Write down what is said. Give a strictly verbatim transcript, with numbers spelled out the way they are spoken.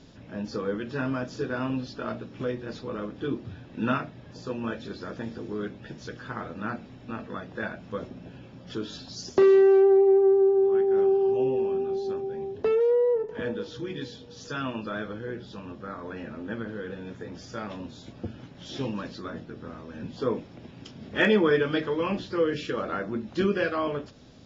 And so every time I'd sit down and start to play, that's what I would do. Not so much as, I think the word pizzicato, not, not like that, but just like a horn or something. And the sweetest sounds I ever heard is on the violin. I've never heard anything sounds so much like the violin. So anyway, to make a long story short, I would do that all the time.